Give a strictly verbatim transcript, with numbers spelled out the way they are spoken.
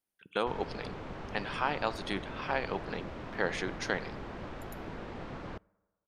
low opening, and high altitude high opening parachute training.